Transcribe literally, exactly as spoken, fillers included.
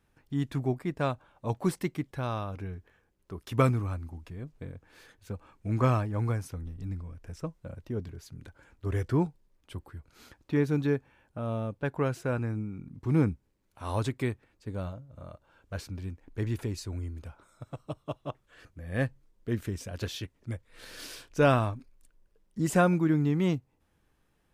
이 두 곡이 다 어쿠스틱 기타를 또 기반으로 한 곡이에요. 예. 그래서 뭔가 연관성이 있는 것 같아서 어, 띄워드렸습니다. 노래도 좋고요. 뒤에서 이제 어, 백코러스 하는 분은 아, 어저께 제가 어, 말씀드린 베이비페이스 옹입니다. 네, 베이비페이스 아저씨. 네. 자, 이삼구육 님이